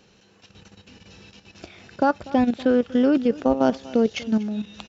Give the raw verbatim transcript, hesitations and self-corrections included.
как танцуют люди по восточному